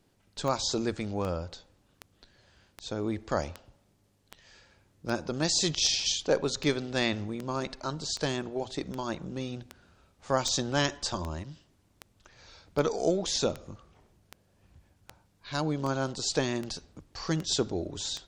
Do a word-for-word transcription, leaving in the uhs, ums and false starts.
to us the living word. So we pray that the message that was given then, we might understand what it might mean for us in that time, but also how we might understand principles